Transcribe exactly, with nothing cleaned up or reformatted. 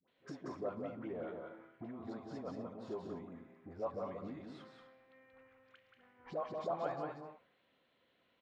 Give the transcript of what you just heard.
estuda a Bíblia e os ensina muito sobre exatamente isso. Está mais